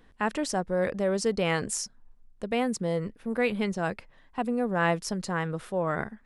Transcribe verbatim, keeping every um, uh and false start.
After supper, there was a dance, the bandsmen from Great Hintock having arrived some time before.